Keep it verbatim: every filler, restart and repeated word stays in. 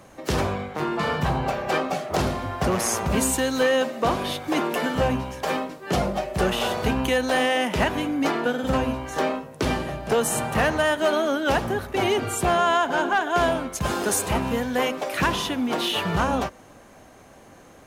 Das bissele Borscht mit Kreut, das Stickele Hering mit Bräut, das Tellerl Röttich mit Salz, das Teppele Kasche mit Schmalz.